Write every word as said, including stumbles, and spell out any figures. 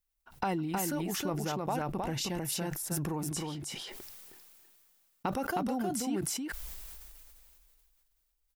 Алиса, Алиса ушла в зоопарк попрощаться, попрощаться с Бронтей. С Бронтей. А пока а дома тихо...